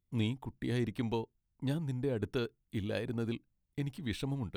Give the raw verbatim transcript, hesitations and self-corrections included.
നീ കുട്ടിയായിരിക്കുമ്പോ ഞാൻ നിന്റെ അടുത്ത് ഇല്ലായിരുന്നതിൽ എനിക്ക് വിഷമമുണ്ട്.